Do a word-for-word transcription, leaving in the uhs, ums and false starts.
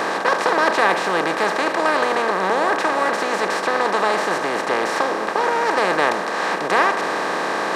Not so much, actually, because people are leaning more towards these external devices these days. So what are they then? D A C